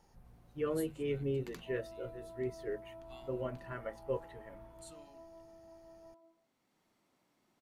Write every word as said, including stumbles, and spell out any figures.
He only gave me the gist of his research the one time I spoke to him.